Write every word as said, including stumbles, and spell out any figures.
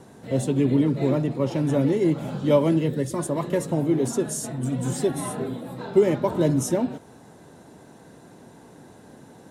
euh, se dérouler au courant des prochaines années et il y aura une réflexion à savoir qu'est-ce qu'on veut le site, du, du site, peu importe la mission.